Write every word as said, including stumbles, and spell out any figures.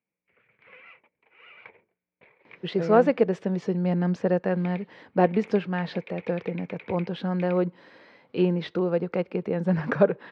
És szóval azért kérdeztem vissza, hogy miért nem szereted, mert bár biztos más a te történeted pontosan, de hogy én is túl vagyok egy-két ilyen zenekar